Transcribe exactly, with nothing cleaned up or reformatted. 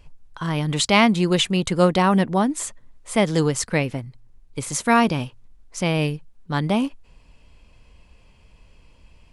"I understand you wish me to go down at once," said Louis Craven. "This is Friday. Say, Monday?"